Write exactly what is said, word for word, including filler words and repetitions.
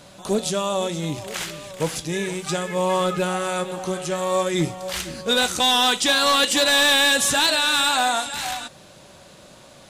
کجایی گفتی جوادم کجایی به خاک اجر سرم